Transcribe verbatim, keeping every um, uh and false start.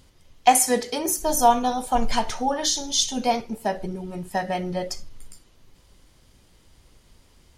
Es wird insbesondere von katholischen Studentenverbindungen verwendet.